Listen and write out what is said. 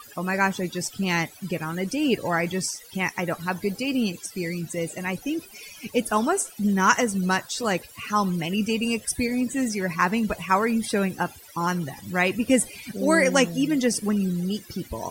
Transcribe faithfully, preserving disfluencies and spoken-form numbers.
oh my gosh, I just can't get on a date, or I just can't, I don't have good dating experiences. And I think it's almost not as much like how many dating experiences you're having, but how are you showing up on them, right? Because, or like even just when you meet people,